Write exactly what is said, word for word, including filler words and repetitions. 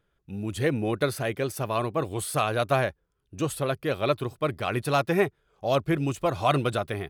مجھے motor cycle سواروں پر غصہ آ جاتا ہے جو سڑک کے غلط رخ پر گاڑی چلاتے ہیں اور پھر مجھ پر ہارن بجاتے ہیں۔